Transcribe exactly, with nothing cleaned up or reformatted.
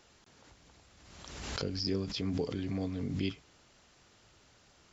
как сделать лимон имбирь